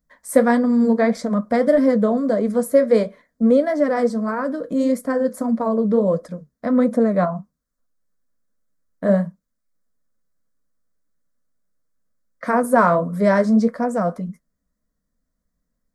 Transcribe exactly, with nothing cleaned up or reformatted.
Você vai num lugar que chama Pedra Redonda e você vê Minas Gerais de um lado e o estado de São Paulo do outro. É muito legal. É. Casal, viagem de casal. Tem